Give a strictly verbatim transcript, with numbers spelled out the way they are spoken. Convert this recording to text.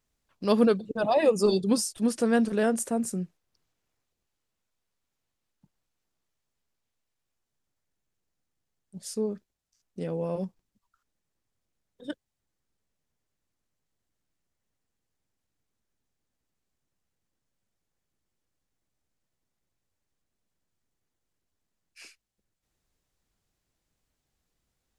Und auch in der Bücherei und so. Du musst, du musst dann, während du lernst, tanzen. Ach so. Ja, wow.